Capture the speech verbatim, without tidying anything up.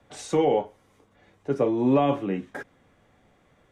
Saw does a lovely